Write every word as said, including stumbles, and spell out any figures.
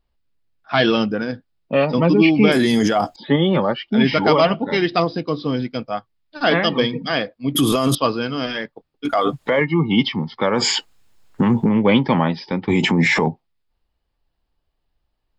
Highlander, né? É, São mas tudo acho que... velhinho já. Sim, eu acho que eles enjoa, acabaram porque cara. Eles estavam sem condições de cantar. Ah, é, também. Não... É, muitos anos fazendo é complicado. Perde o ritmo, os caras não, não aguentam mais tanto ritmo de show.